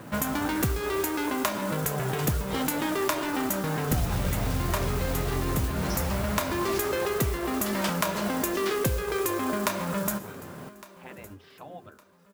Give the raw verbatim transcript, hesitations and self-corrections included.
Head and shoulders.